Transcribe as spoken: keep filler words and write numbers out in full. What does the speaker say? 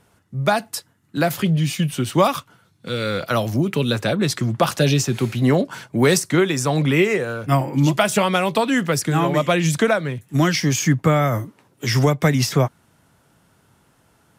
batte l'Afrique du Sud ce soir. Euh, alors vous, autour de la table, est-ce que vous partagez cette opinion ou est-ce que les Anglais... Euh, non, je ne dis pas sur un malentendu, parce qu'on ne va pas aller jusque-là, mais... Moi, je suis pas... Je vois pas l'histoire